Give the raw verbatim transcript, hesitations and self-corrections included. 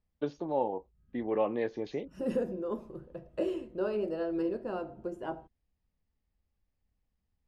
Es como tiburones y así. No, no, en general, me imagino que va, pues a